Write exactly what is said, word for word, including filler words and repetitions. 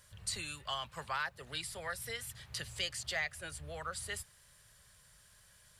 to um, provide the resources to fix Jackson's water system.